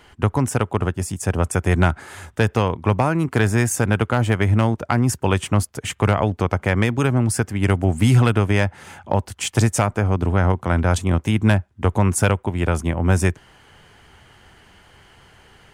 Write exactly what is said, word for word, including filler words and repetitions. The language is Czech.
do konce roku dva tisíce dvacet jedna. Této globální krizi se nedokáže vyhnout ani společnost Škoda Auto. Také my budeme muset výrobu výhledově od čtyřicátého druhého kalendářního týdne do konce roku výrazně omezit.